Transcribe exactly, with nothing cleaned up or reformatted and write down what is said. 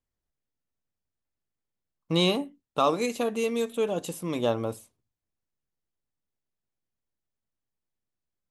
Niye? Dalga geçer diye mi yoksa öyle açısın mı gelmez?